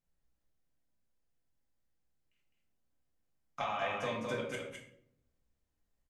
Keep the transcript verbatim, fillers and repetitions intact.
Ah, então te- te-